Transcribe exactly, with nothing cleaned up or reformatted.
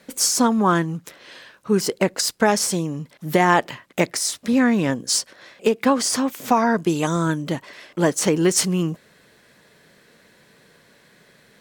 It's someone who's expressing that experience. It goes so far beyond, let's say, listening